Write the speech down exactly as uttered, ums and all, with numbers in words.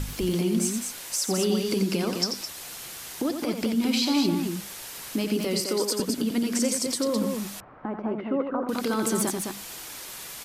feelings swathed in guilt? Would there be no shame? Maybe those thoughts wouldn't even exist at all. I take short upward glances at